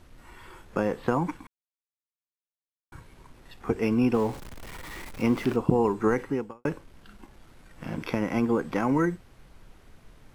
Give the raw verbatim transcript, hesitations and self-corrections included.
by itself. Just put a needle into the hole directly above it and kind of angle it downward.